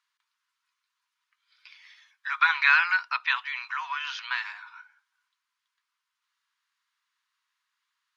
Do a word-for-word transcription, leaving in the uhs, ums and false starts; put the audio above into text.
Le Bengale a perdu une glorieuse mère.